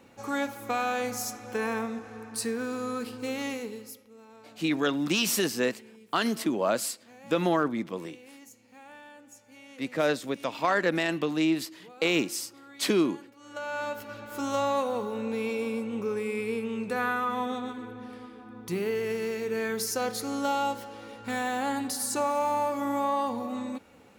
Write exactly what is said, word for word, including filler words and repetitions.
Sacrifice them to his blood. He releases it unto us the more we believe. Because with the heart a man believes, ace, two. Love flow mingling down. Did e'er such love and sorrow